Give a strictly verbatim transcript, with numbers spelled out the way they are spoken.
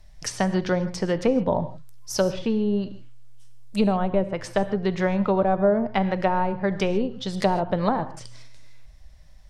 extends a drink to the table. So she, you know, I guess accepted the drink or whatever, and the guy, her date, just got up and left.